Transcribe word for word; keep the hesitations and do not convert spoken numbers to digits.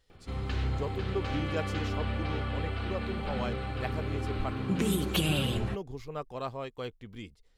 যতগুলো ব্রিজ আছে সবগুলো অনেক পুরাতন হওয়ায় দেখা দিয়েছে ফাটল। ঘোষণা করা হয় কয়েকটি ব্রিজ।